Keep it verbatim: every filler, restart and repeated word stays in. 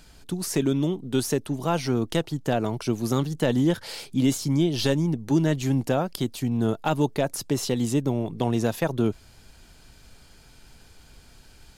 C'est le nom de cet ouvrage capital hein, que je vous invite à lire. Il est signé Janine Buonaggiunta, qui est une avocate spécialisée dans, dans les affaires de